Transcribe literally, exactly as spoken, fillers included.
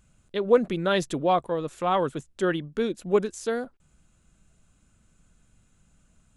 It wouldn't be nice to walk over the flowers with dirty boots, would it, sir?